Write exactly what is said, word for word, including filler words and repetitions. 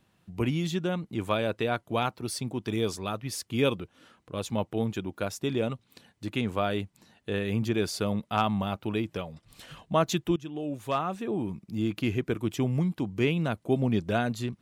Brígida e vai até a quatrocentos e cinquenta e três, lado esquerdo, próximo à ponte do Castelhano, de quem vai é, em direção a Mato Leitão. Uma atitude louvável e que repercutiu muito bem na comunidade